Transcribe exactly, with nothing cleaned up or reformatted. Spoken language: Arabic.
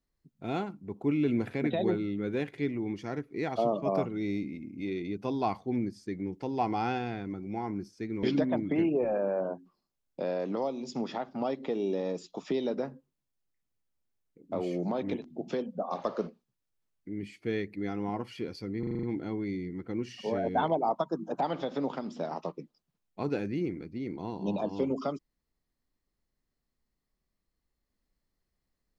اه بكل المخارج متهيألي. والمداخل ومش عارف ايه اه عشان اه. خاطر ي- ي- يطلع اخوه من السجن وطلع معاه مجموعة من السجن. مش ده كان وفيلم كان فيه آه، اللي هو اللي اسمه مش عارف مايكل آه، سكوفيلا ده، مش او م- مايكل سكوفيلد اعتقد. مش فاكر يعني، ما اعرفش اساميهم قوي، ما كانوش. هو اتعمل اعتقد اتعمل في ألفين وخمسة اعتقد. اه ده قديم قديم اه من اه اه. ألفين وخمسة.